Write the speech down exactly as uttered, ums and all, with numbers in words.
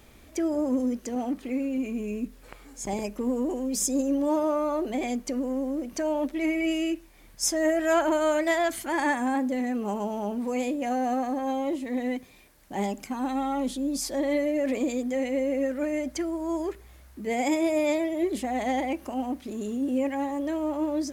Tout en plus, cinq ou six mois, mais tout en plus sera la fin de mon voyage. Ben, quand j'y serai de retour, belle, j'accomplirai nos